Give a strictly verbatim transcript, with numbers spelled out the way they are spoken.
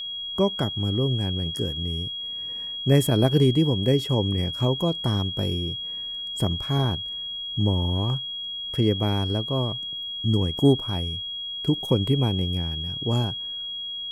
ก็กลับมาร่วมงานวันเกิดนี้ในสารคดีที่ผมได้ชมเนี่ยเขาก็ตามไปสัมภาษณ์หมอพยาบาลแล้วก็หน่วยกู้ภัยทุกคนที่มาในงานนะว่า